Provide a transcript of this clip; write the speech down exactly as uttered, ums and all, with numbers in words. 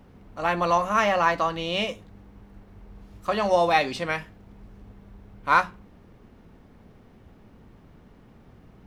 อะไรมาร้องไห้อะไรตอนนี้เขายังวอลแวร์อยู่ใช่ไหมฮะ